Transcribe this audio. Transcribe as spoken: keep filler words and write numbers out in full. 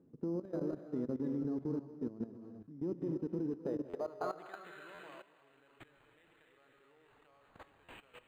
Dove alla sera dell'inaugurazione gli organizzatori del festival hanno dichiarato